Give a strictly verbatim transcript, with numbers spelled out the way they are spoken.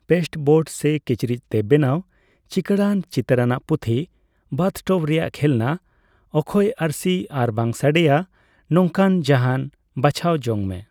ᱯᱮᱥᱴᱵᱳᱨᱰ ᱥᱮ ᱠᱤᱪᱨᱤᱡ ᱛᱮ ᱵᱮᱱᱟᱣ ᱪᱤᱠᱟᱹᱲᱟᱱ ᱪᱤᱛᱟᱹᱨᱟᱱᱟᱜ ᱯᱩᱛᱷᱤ, ᱵᱟᱛᱷᱴᱚᱵ ᱨᱮᱭᱟᱜ ᱠᱷᱮᱞᱱᱟ, ᱚᱠᱠᱷᱚᱭ ᱟᱹᱨᱥᱤ ᱟᱨᱵᱟᱝ ᱥᱟᱰᱮᱭᱟ ᱱᱚᱝᱠᱟᱱ ᱡᱟᱦᱟᱱ ᱵᱟᱪᱷᱟᱣ ᱡᱚᱝ ᱢᱮ ᱾